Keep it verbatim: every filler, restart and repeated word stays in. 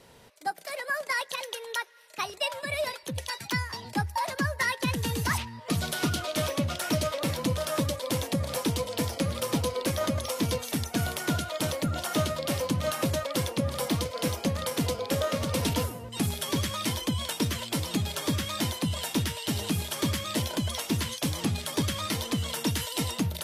Doktorum ol da kendin bak, kalbim vuruyor tiki taka. Doktorum ol da kendin bak.